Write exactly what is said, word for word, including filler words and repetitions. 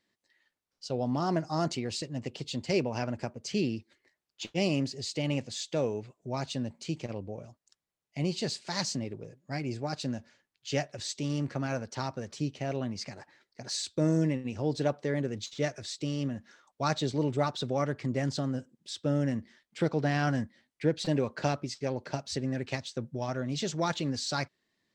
So while mom and auntie are sitting at the kitchen table having a cup of tea, James is standing at the stove watching the tea kettle boil. And he's just fascinated with it, right? He's watching the jet of steam come out of the top of the tea kettle, and he's got a, got a spoon, and he holds it up there into the jet of steam and watches little drops of water condense on the spoon and trickle down and drips into a cup. He's got a little cup sitting there to catch the water, and he's just watching the cycle